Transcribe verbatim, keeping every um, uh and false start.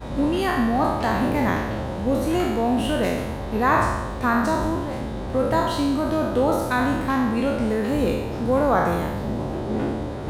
ᱩᱱᱤᱭᱟᱜ ᱢᱚᱛ ᱛᱟᱦᱮᱸ ᱠᱟᱱᱟ ᱵᱷᱳᱸᱥᱞᱮ ᱵᱚᱝᱥᱚ ᱨᱮᱱ ᱨᱟᱡᱽ ᱛᱷᱟᱧᱡᱟᱵᱷᱩᱨ ᱨᱮᱱ ᱯᱨᱚᱛᱟᱯ ᱥᱤᱝᱦᱚ ᱫᱚ ᱫᱳᱥ ᱟᱞᱤ ᱠᱷᱟᱱ ᱵᱤᱨᱩᱫᱽ ᱞᱟᱹᱲᱦᱟᱹᱭᱮ ᱜᱚᱲᱚ ᱟᱫᱮᱭᱟ ᱾